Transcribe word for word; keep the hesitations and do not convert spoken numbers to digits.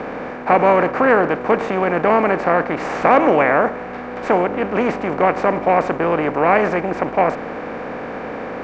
How about a clear that puts you in a dominance hierarchy somewhere, so at least you've got some possibility of rising, some possibility